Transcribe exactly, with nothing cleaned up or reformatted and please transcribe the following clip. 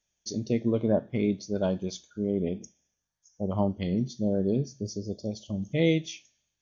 and take a look at that page that I just created for the home page. There it is. This is a test home page.